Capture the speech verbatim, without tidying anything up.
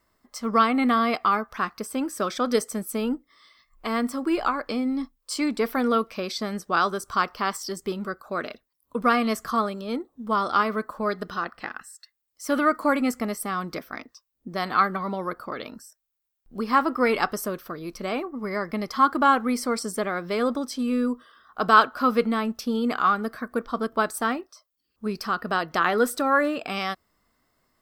So Ryan and I are practicing social distancing, and so we are in two different locations while this podcast is being recorded. Ryan is calling in while I record the podcast. So the recording is going to sound different than our normal recordings. We have a great episode for you today. We are going to talk about resources that are available to you about covid nineteen on the Kirkwood Public website. We talk about Dial-A-Story and